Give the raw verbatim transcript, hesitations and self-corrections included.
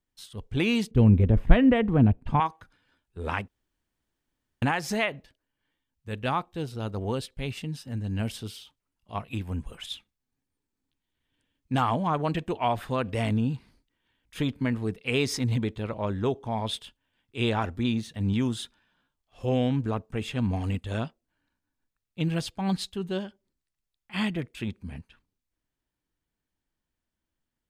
So please don't get offended when I talk like that. And I said, the doctors are the worst patients and the nurses are even worse. Now, I wanted to offer Danny treatment with A C E inhibitor or low-cost A R Bs and use home blood pressure monitor in response to the added treatment.